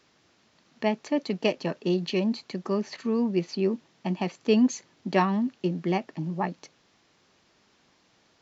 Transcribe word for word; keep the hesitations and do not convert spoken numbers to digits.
better to get your agent to go through with you and have things down in black and white